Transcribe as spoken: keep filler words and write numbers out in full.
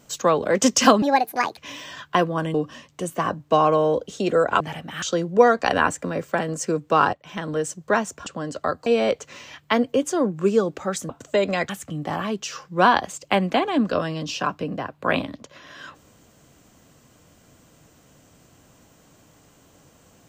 stroller to tell me what it's like. I want to know, does that bottle heater up that I'm actually work? I'm asking my friends who have bought handless breast pump ones are quiet. And it's a real person thing I'm asking that I trust. And then I'm going and shopping that brand.